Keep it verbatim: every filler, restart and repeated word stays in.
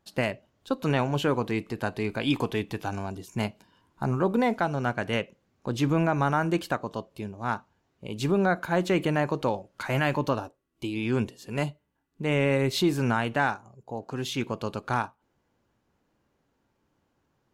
して、ちょっとね、面白いこと言ってたというか、いいこと言ってたのはですね、あの、ろくねんかんの中で、こう自分が学んできたことっていうのは、えー、自分が変えちゃいけないことを変えないことだって言うんですよね。で、シーズンの間、こう苦しいこととか、